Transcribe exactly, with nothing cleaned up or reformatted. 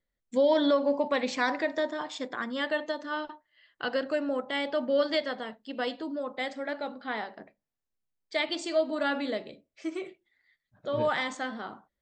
वो लोगों को परेशान करता था, शैतानियां करता था। अगर कोई मोटा है तो बोल देता था कि भाई तू मोटा है, थोड़ा कम खाया कर, चाहे किसी को बुरा भी लगे। तो वो ऐसा था।